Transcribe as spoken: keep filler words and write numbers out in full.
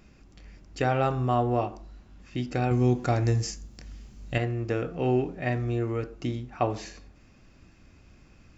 Jalan Mawar Figaro Gardens and The Old Admiralty House